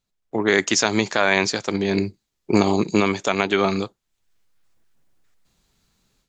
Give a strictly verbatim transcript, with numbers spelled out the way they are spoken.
porque quizás mis cadencias también no, no me están ayudando.